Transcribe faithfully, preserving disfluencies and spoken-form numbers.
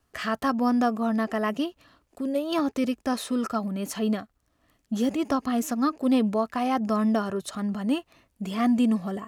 खाता बन्द गर्नाका लागि कुनै अतिरिक्त शुल्क हुने छैन। यदि तपाईँसँग कुनै बकाया दण्डहरू छन् भने ध्यान दिनुहोला।